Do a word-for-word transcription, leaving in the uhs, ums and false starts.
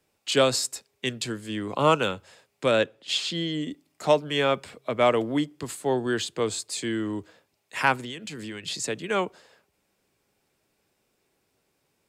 just interview Anna, but she called me up about a week before we were supposed to have the interview, and she said, you know,